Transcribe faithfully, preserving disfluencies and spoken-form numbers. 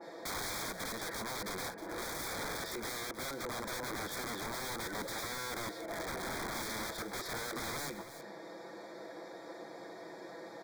Así que pueden comentar los seres humanos, luchadores, nos empezó a ver.